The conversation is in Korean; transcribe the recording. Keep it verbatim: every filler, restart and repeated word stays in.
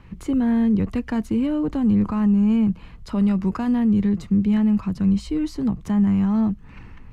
하지만 여태까지 해오던 일과는 전혀 무관한 일을 준비하는 과정이 쉬울 순 없잖아요.